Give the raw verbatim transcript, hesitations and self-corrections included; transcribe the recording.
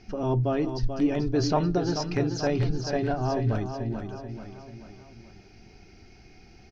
Arbeit, die ein besonderes Kennzeichen seiner Arbeit wurde.